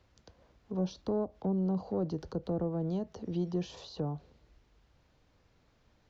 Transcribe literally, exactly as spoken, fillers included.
во что он находит которого нет видишь все